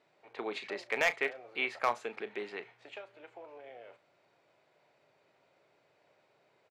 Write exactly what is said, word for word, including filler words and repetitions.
to which it is connected is constantly busy.